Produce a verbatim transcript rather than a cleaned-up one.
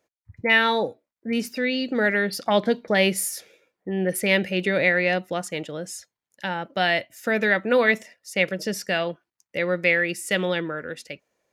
Now, these three murders all took place in the San Pedro area of Los Angeles. Uh, but further up north, San Francisco, there were very similar murders taken.